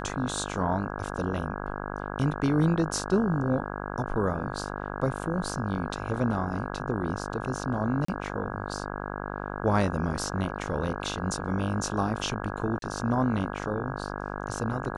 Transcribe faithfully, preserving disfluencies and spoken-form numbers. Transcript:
too strong of the lamp, and be rendered still more operose by forcing you to have an eye to the rest of his non-naturals. Why the most natural actions of a man's life should be called his non-naturals is another